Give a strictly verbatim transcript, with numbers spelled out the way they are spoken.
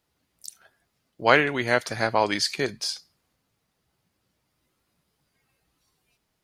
Why did we have to have all these kids?